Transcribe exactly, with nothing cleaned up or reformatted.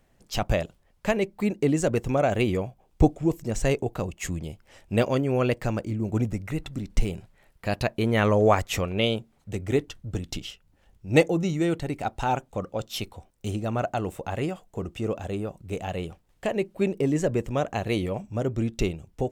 Chapel. Kane Queen Elizabeth mar ariyo pok Ruoth Nyasaye okawo chunye, ne onyuole kama iluongo ni The Great Britain, kata inyalo wacho ni The Great British. Ne odhi yweyo tarik apar kod ochiko e higa mar alufu ariyo kod piero ariyo gi ariyo. Kane Queen Elizabeth mar ariyo mar Britain pok